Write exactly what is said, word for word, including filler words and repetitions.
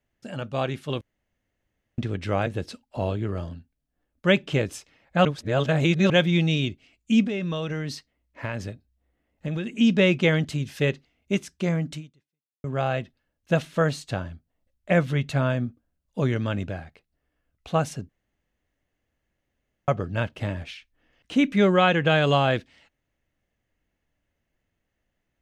and a body full of into a drive that's all your own. Brake kits, whatever you need, eBay Motors has it. And with eBay Guaranteed Fit, it's guaranteed to fit your ride the first time, every time, or your money back. Plus a rubber, not cash. Keep your ride or die alive.